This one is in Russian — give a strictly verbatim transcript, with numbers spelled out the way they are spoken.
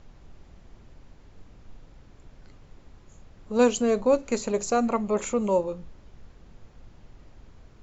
лыжные гонки с александром большуновым